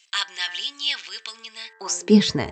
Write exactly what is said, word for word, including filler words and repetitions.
Обновление выполнено успешно.